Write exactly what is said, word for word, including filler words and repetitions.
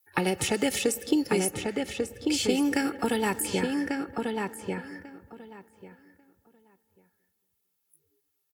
Ale przede wszystkim to Ale jest przede wszystkim księga o relacjach. Księga o relacjach.